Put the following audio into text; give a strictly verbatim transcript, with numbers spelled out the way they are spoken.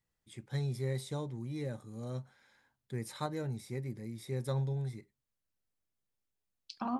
去喷一些消毒液和对擦掉你鞋底的一些脏东西。